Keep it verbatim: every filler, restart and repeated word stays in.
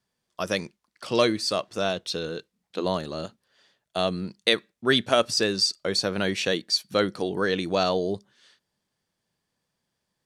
I think, close up there to Delilah. Um, it repurposes oh seven oh Shake's vocal really well.